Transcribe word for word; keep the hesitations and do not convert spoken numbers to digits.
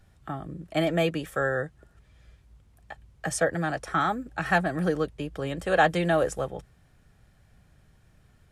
Um, and it may be for a certain amount of time. I haven't really looked deeply into it. I do know it's level